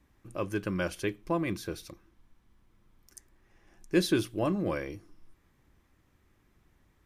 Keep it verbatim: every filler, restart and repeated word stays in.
of the domestic plumbing system. This is one way